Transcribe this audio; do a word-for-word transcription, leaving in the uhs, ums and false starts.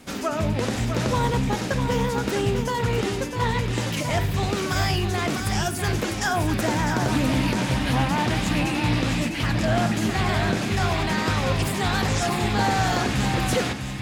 What about the building buried in the past? Careful, my life doesn't slow down. We had a dream, had a plan. No, now it's not over.